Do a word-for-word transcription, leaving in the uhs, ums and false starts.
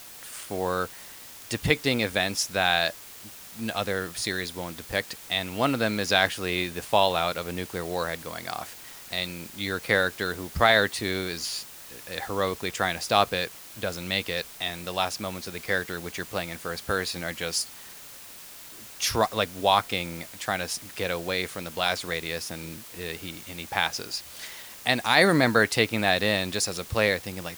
for depicting events that other series won't depict, and one of them is actually the fallout of a nuclear warhead going off. And your character, who prior to is heroically trying to stop it, doesn't make it, and the last moments of the character, which you're playing in first person, are just try, like walking, trying to get away from the blast radius, and uh, he and he passes. And I remember taking that in just as a player, thinking like,